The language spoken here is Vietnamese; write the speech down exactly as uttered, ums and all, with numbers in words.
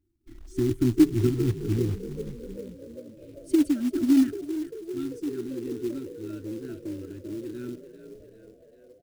Sẽ phân tích rõ hơn vấn đề. Xin chào anh Trọng Hân ạ. Vâng, xin chào biên tập viên Thúy Ngọc và thính giả của Đài Tiếng nói Việt Nam.